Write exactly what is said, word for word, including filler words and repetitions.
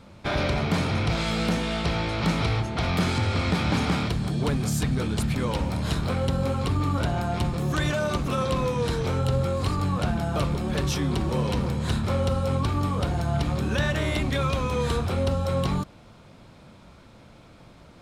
When the signal is pure, oh, oh. Freedom flows, oh, oh. A perpetual, oh, oh. Letting go.